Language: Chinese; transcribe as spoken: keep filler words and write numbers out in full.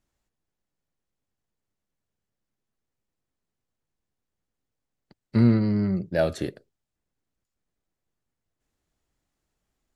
嗯，了解。